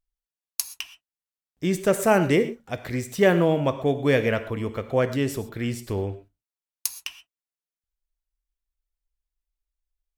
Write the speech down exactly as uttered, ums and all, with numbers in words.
Easter Sunday akristiano makongũyagĩra kũriũka kwa Jesu Kristo.